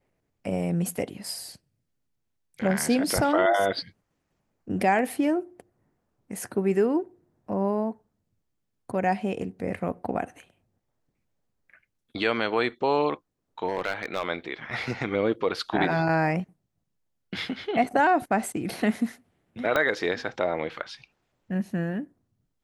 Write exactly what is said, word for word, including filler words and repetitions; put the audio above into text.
Eh, misterios. Los Ah, esa está Simpsons, fácil. Garfield, Scooby-Doo o Coraje el perro cobarde. Yo me voy por Coraje. No, mentira. Me voy por Scooby-Doo. Ay, estaba fácil. La verdad que sí, esa estaba muy fácil. Ujú.